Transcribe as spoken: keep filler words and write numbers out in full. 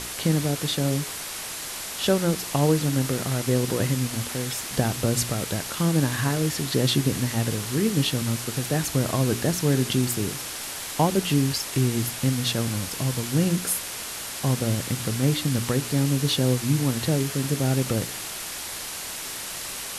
Ken about the show. Show notes, always remember, are available at hand me my purse dot buzzsprout dot com, and I highly suggest you get in the habit of reading the show notes, because that's where all the, that's where the juice is. All the juice is in the show notes. All the links, all the information, the breakdown of the show, if you want to tell your friends about it. But